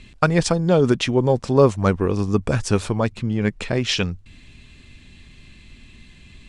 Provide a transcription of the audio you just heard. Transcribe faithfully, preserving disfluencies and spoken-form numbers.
and yet I know that you will not love my brother the better for my communication.